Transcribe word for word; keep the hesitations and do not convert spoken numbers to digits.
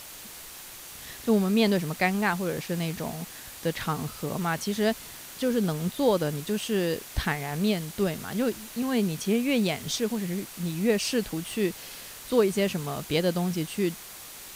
就我们面对什么尴尬或者是那种的场合嘛，其实就是能做的你就是坦然面对嘛，就因为你其实越掩饰或者是你越试图去做一些什么别的东西去